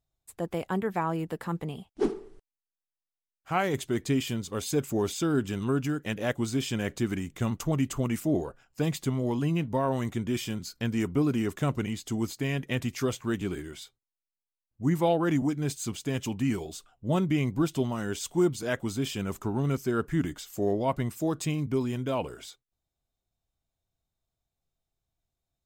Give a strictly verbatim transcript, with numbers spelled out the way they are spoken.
that they undervalued the company. High expectations are set for a surge in merger and acquisition activity come twenty twenty-four, thanks to more lenient borrowing conditions and the ability of companies to withstand antitrust regulators. We've already witnessed substantial deals, one being Bristol Myers Squibb's acquisition of Karuna Therapeutics for a whopping fourteen billion dollars.